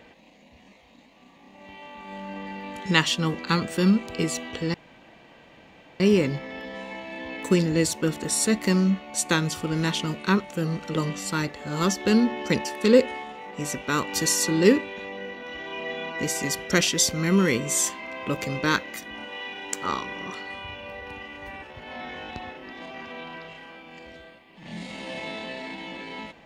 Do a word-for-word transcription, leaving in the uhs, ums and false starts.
National anthem is playing. Queen Elizabeth the Second stands for the national anthem alongside her husband, Prince Philip. He's about to salute. This is precious memories, looking back. Ah.